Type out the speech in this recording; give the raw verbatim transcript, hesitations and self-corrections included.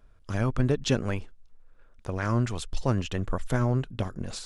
I opened it gently. The lounge was plunged in profound darkness.